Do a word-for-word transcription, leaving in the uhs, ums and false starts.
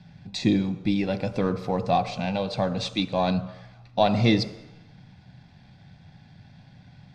to be like a third, fourth option. I know it's hard to speak on on his